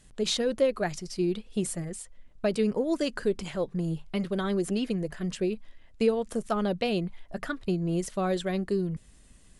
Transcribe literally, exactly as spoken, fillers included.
They showed their gratitude, he says, by doing all they could to help me, and when I was leaving the country, the old Thathana Bain accompanied me as far as Rangoon.